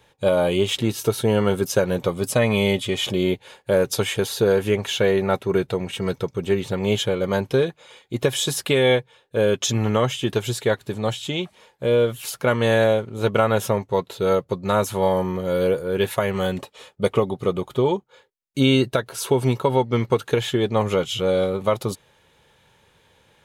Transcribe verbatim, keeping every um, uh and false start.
Jeśli stosujemy wyceny, to wycenić, jeśli coś jest większej natury, to musimy to podzielić na mniejsze elementy i te wszystkie czynności, te wszystkie aktywności w Scrumie zebrane są pod, pod nazwą refinement backlogu produktu i tak słownikowo bym podkreślił jedną rzecz, że warto